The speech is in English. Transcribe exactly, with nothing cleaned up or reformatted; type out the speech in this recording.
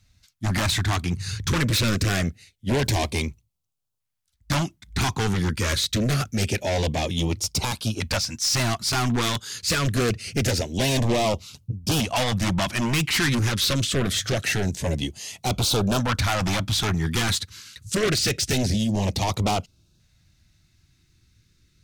your guests are talking. twenty percent of the time, you're talking. Don't talk over your guests. Do not make it all about you. It's tacky. It doesn't sound sound well, sound good. It doesn't land well. D, all of the above. And make sure you have some sort of structure in front of you. Episode number, title of the episode, and your guest. Four to six things that you want to talk about.